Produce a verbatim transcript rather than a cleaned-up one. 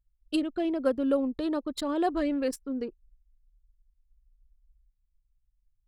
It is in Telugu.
ఇరుకైన గదుల్లో ఉంటే నాకు చాలా భయం వేస్తుంది.